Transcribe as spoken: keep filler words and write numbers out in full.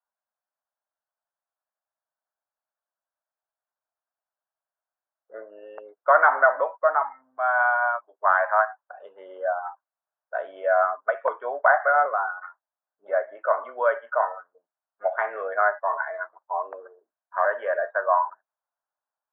Có năm đông đúc, có năm uh, một vài thôi. Tại thì uh, tại vì uh, mấy cô chú bác đó là giờ chỉ còn dưới quê chỉ còn một hai người thôi, còn lại là họ người họ đã về lại Sài Gòn.